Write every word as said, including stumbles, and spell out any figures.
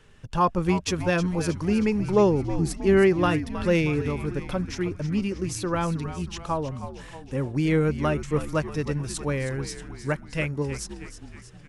Atop of each of them was a gleaming globe whose eerie light played over the country immediately surrounding each column, their weird light reflected in the squares, rectangles,